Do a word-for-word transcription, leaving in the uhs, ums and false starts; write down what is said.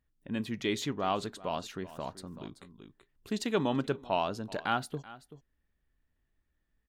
and into J C Ryle's expository thoughts on Luke. Please take a moment to pause and to ask the